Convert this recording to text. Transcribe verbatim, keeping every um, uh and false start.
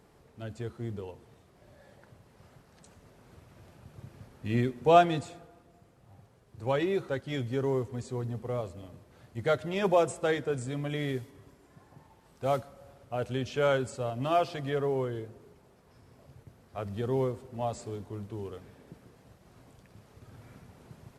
на тех идолов. И память двоих таких героев мы сегодня празднуем. И как небо отстоит от земли, так отличаются наши герои от героев массовой культуры.